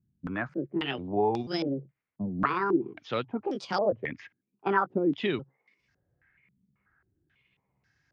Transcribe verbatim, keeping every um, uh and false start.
The nest was kind of woven around that. So it took intelligence. And I'll tell you, too,